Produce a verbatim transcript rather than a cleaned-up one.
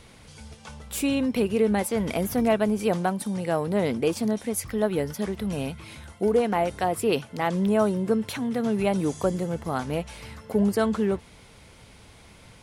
취임 백 일을 맞은 앤소니 알바니지 연방 총리가 오늘 내셔널 프레스클럽 연설을 통해 올해 말까지 남녀 임금 평등을 위한 요건 등을 포함해 공정 근로